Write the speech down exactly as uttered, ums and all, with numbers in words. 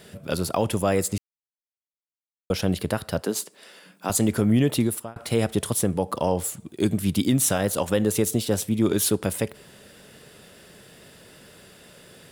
Also das Auto war jetzt nicht, wie du wahrscheinlich gedacht hattest. Hast in die Community gefragt, hey, habt ihr trotzdem Bock auf irgendwie die Insights, auch wenn das jetzt nicht das Video ist, so perfekt